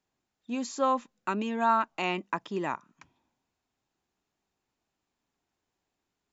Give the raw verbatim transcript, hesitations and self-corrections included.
Yusuf, Amirah, and Aqilah.